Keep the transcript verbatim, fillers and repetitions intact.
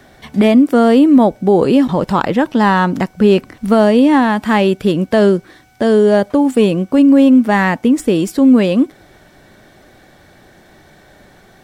đến với một buổi hội thoại rất là đặc biệt với thầy Thiện Từ từ Tu viện Quy Nguyên và tiến sĩ Xuân Nguyễn.